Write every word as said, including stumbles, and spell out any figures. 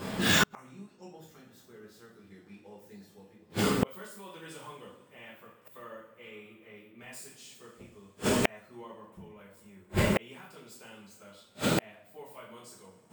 Are you almost trying to square a circle here, be all things to all people? Well, first of all, there is a hunger uh, for, for a, a message for people uh, who are of a pro-life view. Uh, you have to understand that uh, four or five months ago,